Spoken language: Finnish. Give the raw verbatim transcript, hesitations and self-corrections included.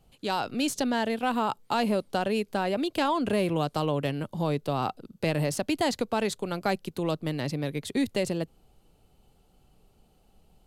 Ja missä määrin raha aiheuttaa riitaa ja mikä on reilua taloudenhoitoa perheessä? Pitäisikö pariskunnan kaikki tulot mennä esimerkiksi yhteiselle